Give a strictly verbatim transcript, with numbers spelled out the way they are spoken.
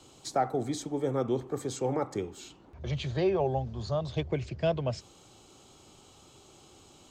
Destaca o vice-governador professor Matheus. A gente veio ao longo dos anos requalificando uma